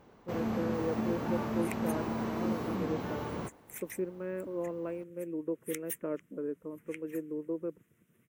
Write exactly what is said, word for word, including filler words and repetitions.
रहता है या फिर जब कोई चार्ज ना हो मेरे पास, तो फिर मैं ऑनलाइन में लूडो खेलना स्टार्ट कर देता हूँ। तो मुझे लूडो पे